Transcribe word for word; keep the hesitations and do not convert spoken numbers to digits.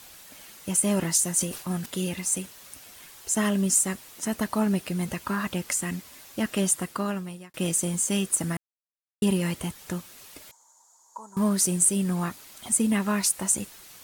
ja seurassasi on Kirsi. Psalmissa sata kolmekymmentäkahdeksan, jakeesta kolme jakeeseen seitsemän kirjoitettu. Kun huusin sinua, sinä vastasit.